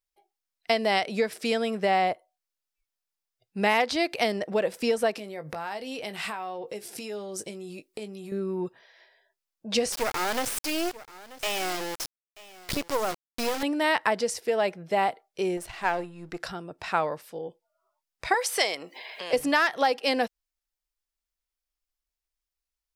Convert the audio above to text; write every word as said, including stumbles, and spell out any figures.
and that you're feeling that magic and what it feels like in your body and how it feels in you, in you just for honesty, and people are feeling that, I just feel like that is how you become a powerful person. Mm. It's not like in a